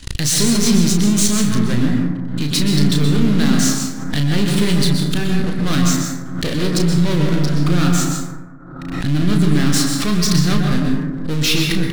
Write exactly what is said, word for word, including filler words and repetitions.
As soon as he was inside the ring, he turned into a little mouse and made friends with a family of mice that lived in the hole under the grass, and the mother mouse promised to help him all she could.